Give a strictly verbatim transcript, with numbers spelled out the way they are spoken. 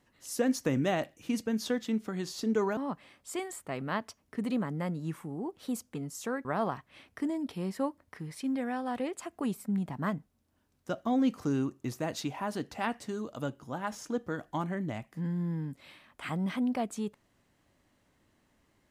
Since they met, he's been searching for his Cinderella. Since they met, 그들이 만난 이후 he's been Cinderella. 그는 계속 그 신데렐라를 찾고 있습니다만 The only clue is that she has a tattoo of a glass slipper on her neck. 음, 단 한 가지